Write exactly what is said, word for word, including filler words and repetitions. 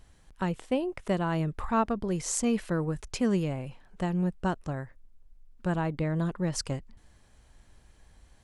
I think that I am probably safer with Tillier than with Butler, but I dare not risk it.